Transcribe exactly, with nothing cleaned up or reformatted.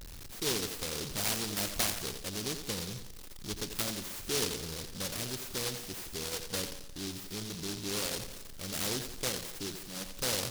spirit code I have in my pocket, a little thing with a kind of spirit in it that understands the spirit that is in the big world and always points to its North Pole.